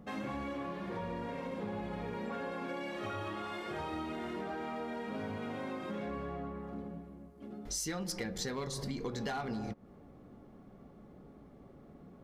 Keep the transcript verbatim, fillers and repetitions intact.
Sionské převorství od dávných